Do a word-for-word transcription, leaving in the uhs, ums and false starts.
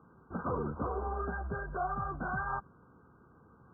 Who let the dogs out?